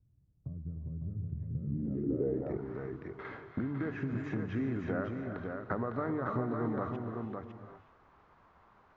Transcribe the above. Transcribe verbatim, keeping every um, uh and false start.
min beş yüz üçüncü ildə Həmədan yaxınlığındakı